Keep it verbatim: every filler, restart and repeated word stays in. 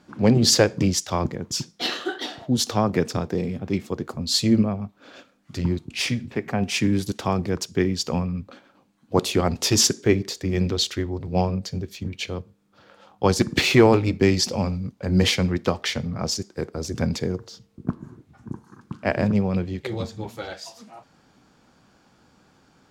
when you set these targets, whose targets are they? Are they for the consumer? Do you choose, pick and choose the targets based on what you anticipate the industry would want in the future? Or is it purely based on emission reduction as it as it entails? Any one of you can. Who wants to go first?